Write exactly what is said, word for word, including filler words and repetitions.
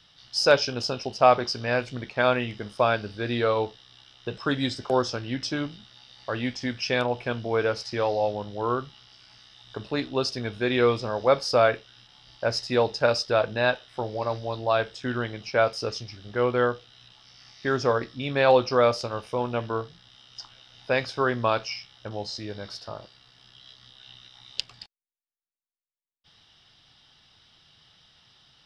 session, Essential Topics in Management Accounting, you can find the video that previews the course on YouTube. Our YouTube channel, Ken Boyd S T L, all one word. Complete listing of videos on our website, S T L test dot net. For one-on-one live tutoring and chat sessions, you can go there. Here's our email address and our phone number. Thanks very much, and we'll see you next time.